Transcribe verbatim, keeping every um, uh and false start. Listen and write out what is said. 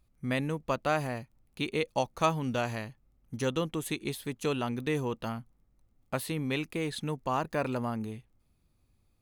ਮੈਨੂੰ ਪਤਾ ਹੈ ਕਿ ਇਹ ਔਖਾ ਹੁੰਦਾ ਹੈ! ਜਦੋਂ ਤੁਸੀਂ ਇਸ ਵਿੱਚੋਂ ਲੰਘਦੇ ਹੋ ਤਾਂ ਅਸੀਂ ਮਿਲ ਕੇ ਇਸ ਨੂੰ ਪਾਰ ਕਰ ਲਵਾਂਗੇ।